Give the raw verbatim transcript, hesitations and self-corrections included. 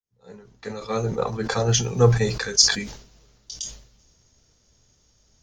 einem General im Amerikanischen Unabhängigkeitskrieg.